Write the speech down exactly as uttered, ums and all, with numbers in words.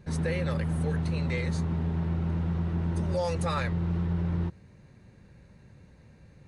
Stay in like fourteen days. It's a long time.